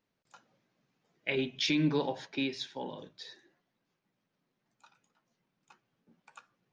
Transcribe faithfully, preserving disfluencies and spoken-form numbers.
A jingle of keys followed.